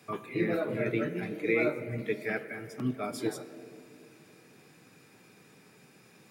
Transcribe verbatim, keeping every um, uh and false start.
Okay, wearing a grey winter cap and sunglasses.